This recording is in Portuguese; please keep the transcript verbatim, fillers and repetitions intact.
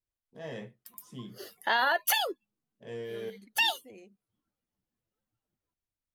É, sim. Ah, sim. É, Não, tem que ser.